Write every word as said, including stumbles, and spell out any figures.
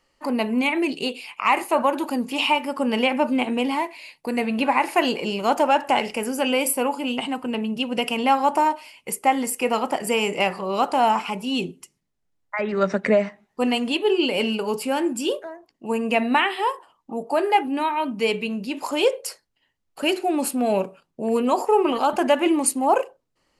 كنا بنعمل ايه؟ عارفة برضو كان في حاجة كنا لعبة بنعملها. كنا بنجيب، عارفة ال- الغطا بقى بتاع الكازوزة اللي هي الصاروخ اللي احنا كنا بنجيبه ده، كان لها غطا استانلس كده، غطا زي آه، غطا حديد. ايوه فاكراها. كنا نجيب ال- الغطيان دي ونجمعها، وكنا بنقعد بنجيب خيط، خيط ومسمار، ونخرم الغطا ده بالمسمار.